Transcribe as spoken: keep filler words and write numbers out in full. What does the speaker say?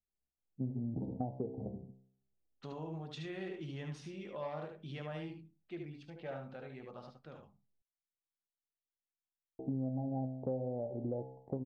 हम्म, हाँ फिर। तो मुझे ईएमसी और ईएमआई के बीच में क्या अंतर है ये बता सकते हो? ई एम आई आपका इलेक्ट्रिक